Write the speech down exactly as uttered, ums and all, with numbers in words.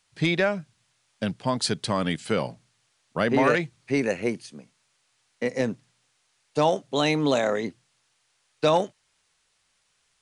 PETA and Punxsutawney Phil. Right, PETA, Marty? PETA hates me. And, and don't blame Larry. Don't